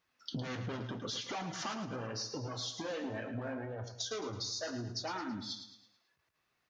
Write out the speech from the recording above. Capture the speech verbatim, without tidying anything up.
They built up a strong fan base in Australia where they have toured several times.